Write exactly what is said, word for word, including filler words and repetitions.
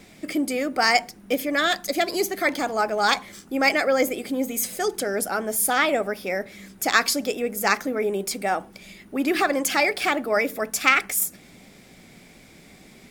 you can do, but if you're not, if you haven't used the card catalog a lot, you might not realize that you can use these filters on the side over here to actually get you exactly where you need to go. We do have an entire category for tax